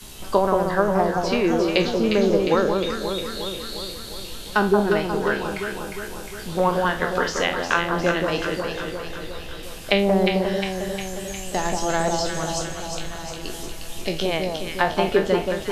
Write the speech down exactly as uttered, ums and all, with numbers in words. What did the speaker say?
going on in her head too, and she made it work. I'm gonna make it work. one hundred percent. I'm gonna make it work. And that's what I just want to say. Again, I think it's a